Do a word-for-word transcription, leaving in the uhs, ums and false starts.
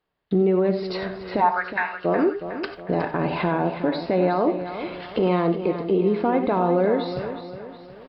newest fabric album that I have for sale, and it's eighty-five dollars.